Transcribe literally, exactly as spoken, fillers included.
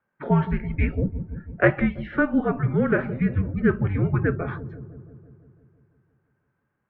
Proche des libéraux, accueillit favorablement l'arrivée de Louis-Napoléon Bonaparte.